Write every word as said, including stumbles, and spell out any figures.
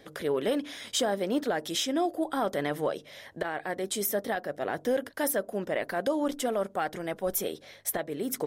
Criuleni și-a venit la Chișinău cu alte nevoi, dar a decis să treacă pe la târg ca să cumpere cadouri celor patru nepoței, stabiliți cu